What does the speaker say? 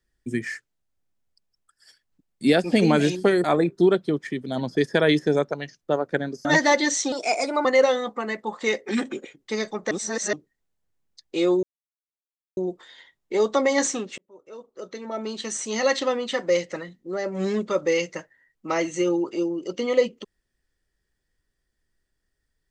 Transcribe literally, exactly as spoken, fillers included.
Vixe. E assim, mas isso foi a leitura que eu tive, né? Não sei se era isso exatamente que tu estava querendo saber. Na verdade, assim, é de uma maneira ampla, né? Porque o que, que acontece? Eu, eu também, assim, tipo, eu, eu tenho uma mente, assim, relativamente aberta, né? Não é muito aberta, mas eu, eu, eu tenho leitura